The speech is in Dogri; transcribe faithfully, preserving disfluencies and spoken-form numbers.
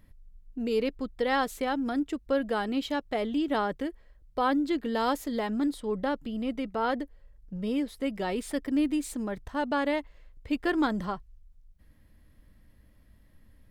मेरे पुत्तरै आसेआ मंच उप्पर गाने शा पैह्ली रात पंज ग्लास लैमन सोडा पीने दे बाद में उसदे गाई सकने दी समर्था बारै फिकरमंद हा।